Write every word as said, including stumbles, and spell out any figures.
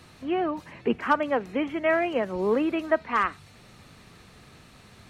You becoming a visionary and leading the pack.